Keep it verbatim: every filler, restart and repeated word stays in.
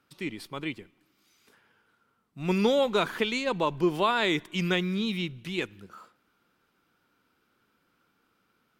четыре, смотрите. Много хлеба бывает и на ниве бедных.